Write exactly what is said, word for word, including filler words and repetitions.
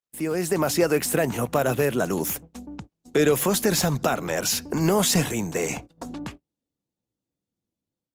Es demasiado extraño para ver la luz. Pero Foster and Partners no se rinde.